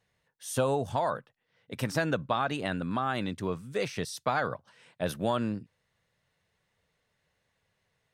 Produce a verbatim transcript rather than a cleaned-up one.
so hard. It can send the body and the mind into a vicious spiral as one